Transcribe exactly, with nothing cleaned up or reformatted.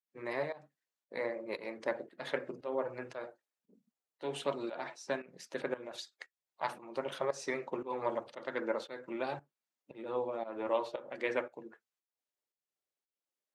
في النهاية يعني أنت في الآخر بتدوّر إن أنت توصل لأحسن استفادة لنفسك، على مدار الخمس سنين كلّهم والّا فترتك الدراسية كلّها اللي هو دراسة بأجازة بكلّه.